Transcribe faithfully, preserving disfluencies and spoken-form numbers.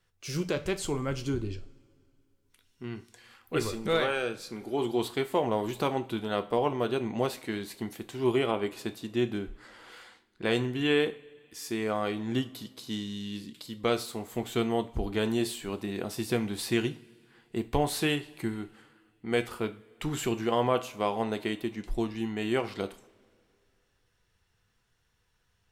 tu joues ta tête sur le match deux déjà. Mmh. Ouais, c'est, une vraie, ouais. c'est une grosse, grosse réforme. Là, juste avant de te donner la parole, Madiane, moi, ce, que, ce qui me fait toujours rire avec cette idée de la N B A, c'est un, une ligue qui, qui, qui base son fonctionnement pour gagner sur des, un système de série. Et penser que mettre tout sur du un match va rendre la qualité du produit meilleure, je la trouve